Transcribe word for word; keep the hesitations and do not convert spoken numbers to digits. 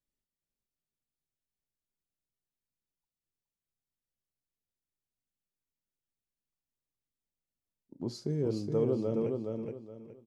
بص، هي الدولة اللي أنا